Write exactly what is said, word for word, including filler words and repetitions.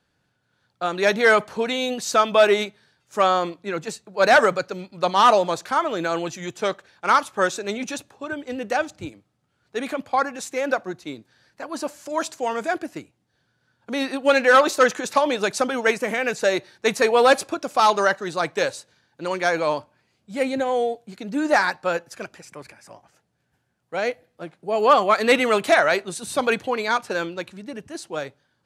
Um, the idea of putting somebody from, you know, just whatever, but the, the model most commonly known was you took an ops person and you just put them in the dev team. They become part of the stand-up routine. That was a forced form of empathy. I mean, one of the early stories Chris told me is like somebody would raise their hand and say, they'd say, well, let's put the file directories like this. And the one guy would go, yeah, you know, you can do that, but it's going to piss those guys off, right? Like, whoa, whoa, whoa. And they didn't really care, right? It was just somebody pointing out to them, like, if you did it this way,